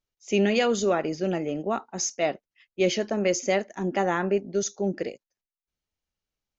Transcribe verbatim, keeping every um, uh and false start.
Si no hi ha usuaris d'una llengua, es perd, i això també és cert en cada àmbit d'ús concret.